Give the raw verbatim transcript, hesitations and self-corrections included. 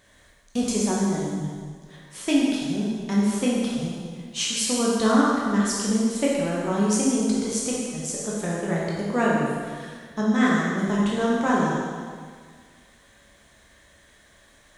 It is unknown. Thinking and thinking, she saw a dark masculine figure arising into distinctness at the further end of the grove, a man without an umbrella.